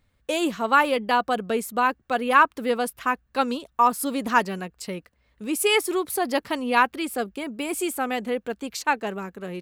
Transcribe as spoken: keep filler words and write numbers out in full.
एहि हवाई अड्डा पर बैसबाक पर्याप्त व्यवस्थाक कमी असुविधाजनक छैक, विशेष रूपसँ जखन यात्रीसभकेँ बेसी समय धरि प्रतीक्षा करबाक रहैत छैक।